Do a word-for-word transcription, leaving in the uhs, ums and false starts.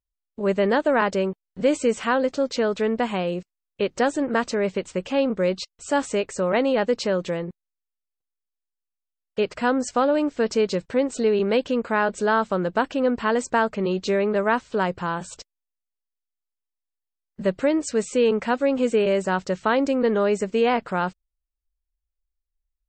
With another adding, "This is how little children behave. It doesn't matter if it's the Cambridge, Sussex or any other children." It comes following footage of Prince Louis making crowds laugh on the Buckingham Palace balcony during the R A F flypast. The prince was seen covering his ears after finding the noise of the aircraft.